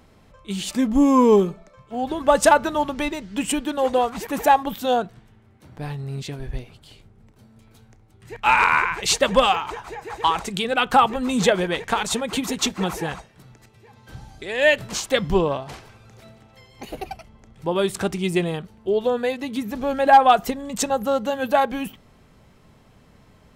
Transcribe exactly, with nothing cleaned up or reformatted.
İşte bu. Oğlum başardın onu, beni düşürdün oğlum. İşte sen busun. Ben Ninja Bebek. Aa, işte bu. Artık yeni lakabım Ninja Bebek. Karşıma kimse çıkmasın. Evet işte bu. Baba üst katı gezelim. Oğlum evde gizli bölmeler var. Senin için hazırladığım özel bir üst...